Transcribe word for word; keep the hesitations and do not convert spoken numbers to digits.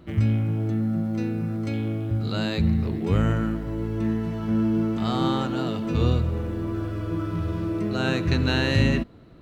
like the worm on a hook, like a night